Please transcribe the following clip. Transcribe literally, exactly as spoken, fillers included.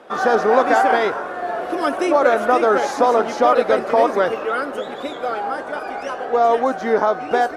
He says, look at me. Come on, deep what breath, another deep solid breath. shot he got caught with. Well, would you have bet